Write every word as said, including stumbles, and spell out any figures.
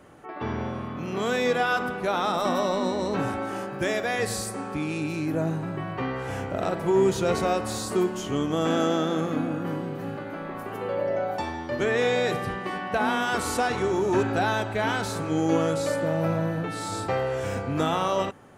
Nu-i rat kal de vestire atpūsas atstuksumā, bet tā sajūta, kas mostās, nav